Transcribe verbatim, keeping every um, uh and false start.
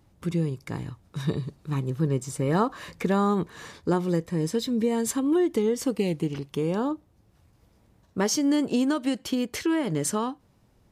무료니까요. 많이 보내주세요. 그럼 러브레터에서 준비한 선물들 소개해드릴게요. 맛있는 이너뷰티 트루엔에서